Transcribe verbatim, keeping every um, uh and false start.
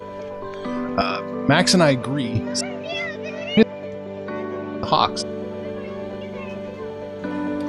Uh, Max and I agree. Hawks.